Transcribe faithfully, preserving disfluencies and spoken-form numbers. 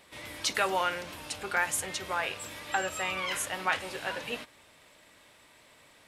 to go on, to progress and to write other things and write things with other people.